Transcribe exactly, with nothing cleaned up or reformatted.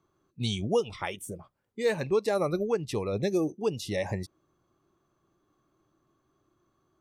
你问孩子嘛，因为很多家长这个问久了，那个问起来很